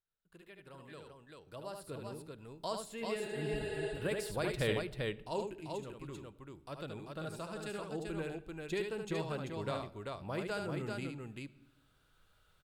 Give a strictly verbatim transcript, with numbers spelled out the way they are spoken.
cricket ground లో గవాస్కర్ ను Australian rex white head out ఇచ్చినప్పుడు అతను తన సహచర ఓపెనర్ చేతన్ చౌహాన్ కూడా మైదానం నుండి